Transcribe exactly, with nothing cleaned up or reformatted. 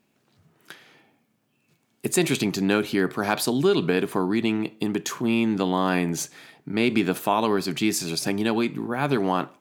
It's interesting to note here, perhaps a little bit, if we're reading in between the lines, maybe the followers of Jesus are saying, you know, we'd rather want